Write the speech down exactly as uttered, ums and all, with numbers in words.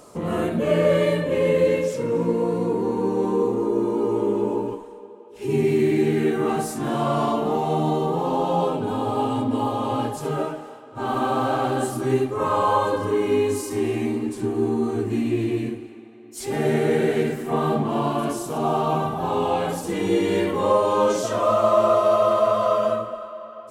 Thy name be true. Hear us now, O alma mater, as we proudly sing to thee. Take from us our heart's devotion.